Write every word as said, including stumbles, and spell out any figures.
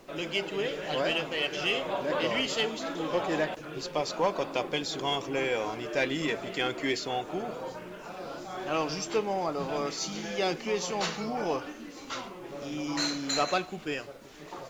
Le gateway, H B neuf A R G, et lui il sait où se trouve. Ok, d'accord. Il se passe quoi quand tu appelles sur un relais en Italie et puis qu'il y a un Q S O en cours? Alors justement, alors euh, s'il y a un Q S O en cours, il ne va pas le couper. Hein.